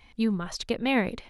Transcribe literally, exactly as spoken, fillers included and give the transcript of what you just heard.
You must get married.